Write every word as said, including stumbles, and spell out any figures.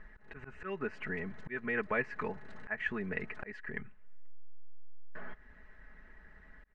To fulfill this dream, we have made a bicycle actually make ice cream.